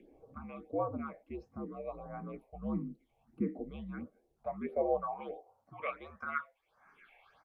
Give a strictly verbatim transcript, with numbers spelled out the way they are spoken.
En el quadre, aquesta mà delegant el fonoll, que com ella també fa bona olor, cura el ventre.